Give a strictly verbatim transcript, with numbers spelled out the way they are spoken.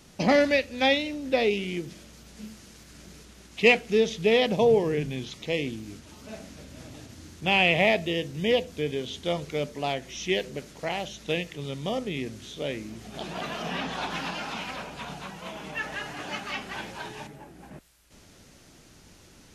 A hermit named Dave kept this dead whore in his cave. Now, he had to admit that it stunk up like shit, but Christ thinking the money he'd saved.